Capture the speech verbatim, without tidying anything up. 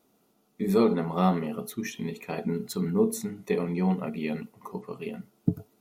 Sie sollten im Rahmen ihrer Zuständigkeiten zum Nutzen der Union agieren und kooperieren.